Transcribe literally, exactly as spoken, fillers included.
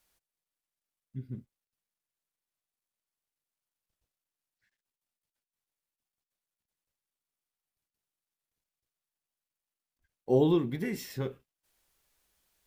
Hı hı. Olur. Bir de şö-